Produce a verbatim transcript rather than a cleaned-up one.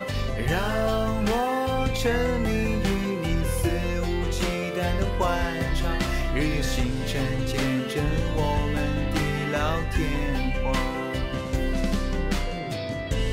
让我沉迷于你肆无忌惮的欢唱，日月星辰见证我们地老天荒。